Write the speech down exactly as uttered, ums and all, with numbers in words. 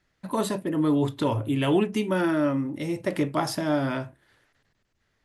cosas, pero me gustó. Y la última mm, es esta que pasa.